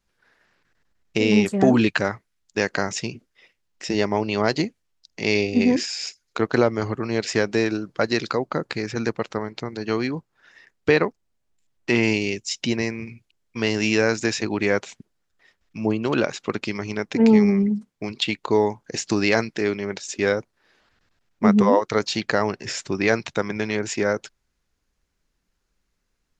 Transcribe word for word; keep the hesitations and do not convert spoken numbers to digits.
eh, Ya. pública de acá, sí, que se llama Univalle. Ujú. Es, creo que la mejor universidad del Valle del Cauca, que es el departamento donde yo vivo, pero eh, sí tienen medidas de seguridad muy nulas, porque imagínate que un, Mm, un chico estudiante de universidad mató a ujú. otra chica, un estudiante también de universidad.